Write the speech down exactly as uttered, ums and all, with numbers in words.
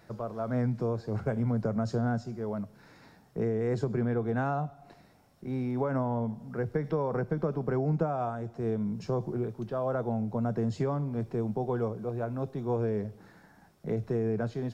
Parlamentos, organismos internacionales, así que bueno, eh, eso primero que nada. Y bueno, respecto, respecto a tu pregunta, este, yo he escuchado ahora con, con atención este, un poco los, los diagnósticos de, este, de Naciones